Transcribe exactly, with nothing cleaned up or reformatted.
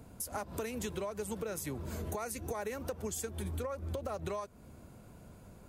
apreende drogas no Brasil. Quase quarenta por cento de toda a droga